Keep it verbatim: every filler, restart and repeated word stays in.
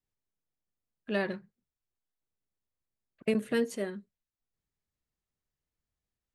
claro. Fue influencia.